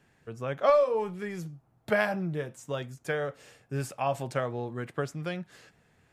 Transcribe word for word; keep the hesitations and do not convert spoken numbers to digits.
It's like, oh, these bandits, like ter- this awful, terrible rich person thing.